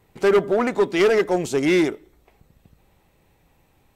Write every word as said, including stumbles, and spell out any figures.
El Ministerio Público tiene que conseguir